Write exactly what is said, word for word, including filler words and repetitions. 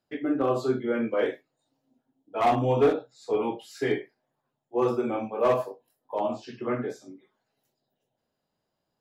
Statement also given by Damodar Swarup Seth was the member of Constituent Assembly.